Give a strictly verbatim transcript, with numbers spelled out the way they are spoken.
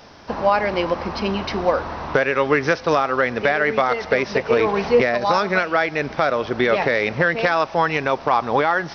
of water and they will continue to work. But it'll resist a lot of rain. The it'll battery box resist, basically, it'll, it'll yeah, as long as you're not riding in puddles, you'll be okay. Yes. And here okay. in California, no problem. We are in